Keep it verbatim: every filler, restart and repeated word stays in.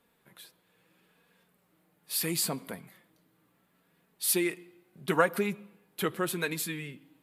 Say something. Say it directly to a person that needs to be